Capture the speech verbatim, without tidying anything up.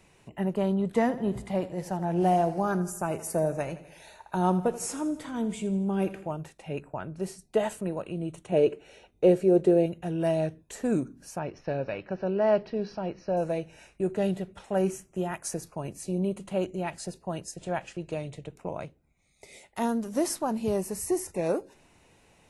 And again, you don't need to take this on a layer one site survey, um, but sometimes you might want to take one. This is definitely what you need to take if you're doing a layer two site survey, because a layer two site survey, you're going to place the access points. So you need to take the access points that you're actually going to deploy. And this one here is a Cisco.